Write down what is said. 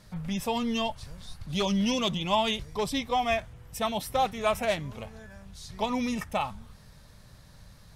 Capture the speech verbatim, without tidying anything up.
Ha bisogno di ognuno di noi, così come siamo stati da sempre, con umiltà.